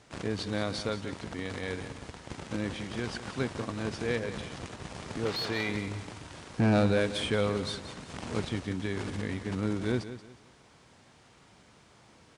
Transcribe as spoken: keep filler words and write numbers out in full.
is now subject to being added. And if you just click on this edge, you'll see how that shows what you can do. Here you can move this